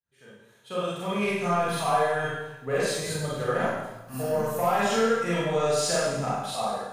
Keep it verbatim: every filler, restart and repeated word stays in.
So the twenty-eight times higher risk is in Moderna. For Mhm. Pfizer, it was seven times higher.